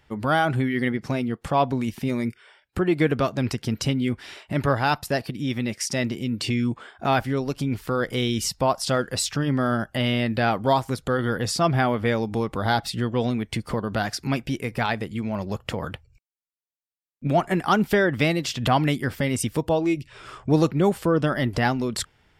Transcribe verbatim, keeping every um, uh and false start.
Brown, who you're going to be playing, you're probably feeling pretty good about them to continue, and perhaps that could even extend into uh, if you're looking for a spot start, a streamer, and uh, Roethlisberger is somehow available, or perhaps you're rolling with two quarterbacks, might be a guy that you want to look toward. Want an unfair advantage to dominate your fantasy football league? Well, look no further and download